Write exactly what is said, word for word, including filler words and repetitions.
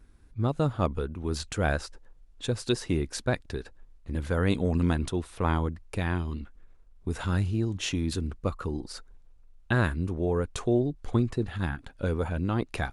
Mother Hubbard was dressed just as he expected, in a very ornamental flowered gown, with high-heeled shoes and buckles, and wore a tall pointed hat over her nightcap.